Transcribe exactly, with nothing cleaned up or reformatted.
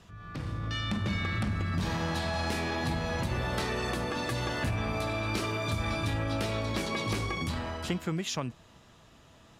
Klingt für mich schon